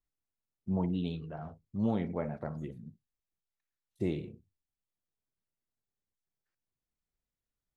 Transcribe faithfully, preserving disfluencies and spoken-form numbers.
Muy linda, muy buena también. Sí,